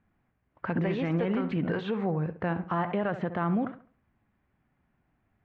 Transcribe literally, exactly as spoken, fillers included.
Когда движение есть это либидо. Живое, да. А эрос – это амур?